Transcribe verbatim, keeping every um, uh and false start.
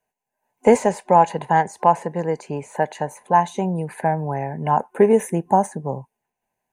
This has brought advanced possibilities such as flashing new firmware not previously possible.